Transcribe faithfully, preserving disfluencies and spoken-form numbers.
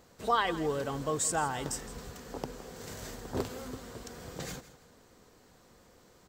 Plywood on both sides.